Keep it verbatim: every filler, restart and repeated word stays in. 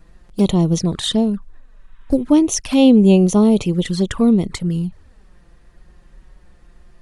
Yet I was not so. But whence came the anxiety which was a torment to me?